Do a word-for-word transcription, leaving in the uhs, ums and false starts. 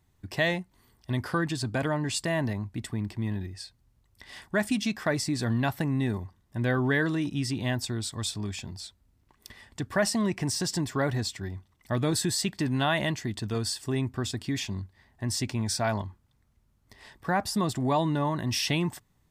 U K and encourages a better understanding between communities. Refugee crises are nothing new, and there are rarely easy answers or solutions. Depressingly consistent throughout history are those who seek to deny entry to those fleeing persecution and seeking asylum. Perhaps the most well-known and shameful